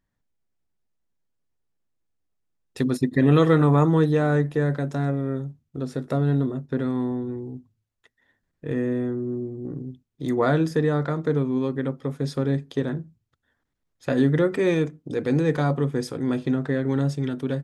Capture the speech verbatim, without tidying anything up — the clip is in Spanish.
Sí, pues si es que no lo renovamos ya hay que acatar los certámenes nomás, pero em, igual sería bacán, pero dudo que los profesores quieran. O sea, yo creo que depende de cada profesor. Imagino que hay algunas asignaturas